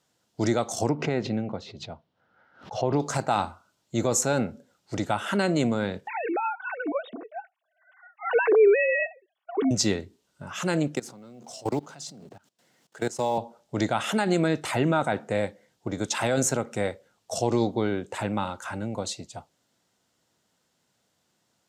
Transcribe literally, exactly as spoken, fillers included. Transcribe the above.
우리가 거룩해지는 것이죠. 거룩하다, 이것은 우리가 하나님을 인질, 하나님께서는 거룩하십니다. 그래서 우리가 하나님을 닮아갈 때 우리도 자연스럽게 거룩을 닮아가는 것이죠.